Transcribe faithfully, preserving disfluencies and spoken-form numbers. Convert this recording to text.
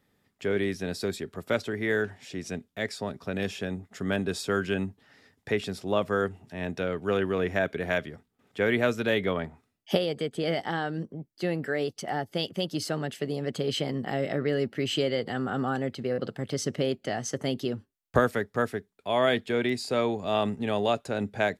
Jody's an associate professor here. She's an excellent clinician, tremendous surgeon. Patients love her, and uh, really, really happy to have you. Jody, how's the day going? Hey, Aditya. Um, doing great. Uh, thank, thank you so much for the invitation. I, I really appreciate it. I'm, I'm honored to be able to participate. Uh, so thank you. Perfect. Perfect. All right, Jody. So, um, you know, a lot to unpack